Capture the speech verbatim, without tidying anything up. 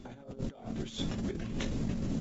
I have other doctors with me.